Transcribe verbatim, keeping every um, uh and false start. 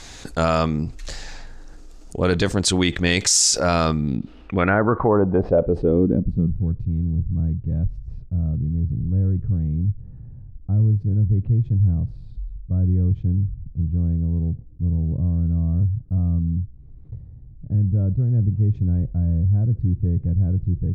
Um, what a difference a week makes. Um, when I recorded this episode, episode fourteen, with my guest, uh, the amazing Larry Crane, I was in a vacation house by the ocean, enjoying a little little R and R. Um, and uh, during that vacation, I, I had a toothache. I'd had a toothache